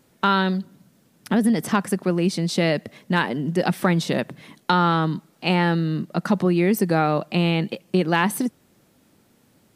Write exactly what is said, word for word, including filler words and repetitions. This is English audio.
Um, I was in a toxic relationship, not a friendship, um, um, a couple years ago, and it, it lasted